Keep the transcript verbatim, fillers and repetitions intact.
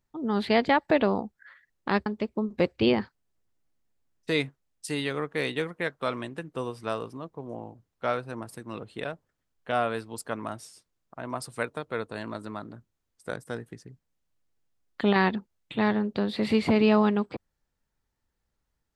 No sé allá, pero bastante competida. Sí, sí, yo creo que, yo creo que actualmente en todos lados, ¿no? Como cada vez hay más tecnología, cada vez buscan más, hay más oferta, pero también más demanda. Está, está difícil. Claro, claro, entonces sí sería bueno